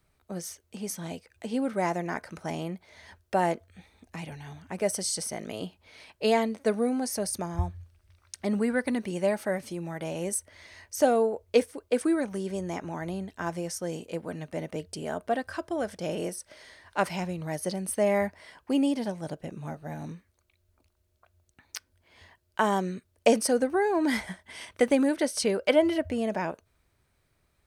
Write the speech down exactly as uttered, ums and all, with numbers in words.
was, he's like, he would rather not complain, but I don't know. I guess it's just in me. And the room was so small, and we were going to be there for a few more days. So if if we were leaving that morning, obviously it wouldn't have been a big deal. But a couple of days of having residents there, we needed a little bit more room. Um, and so the room that they moved us to, it ended up being about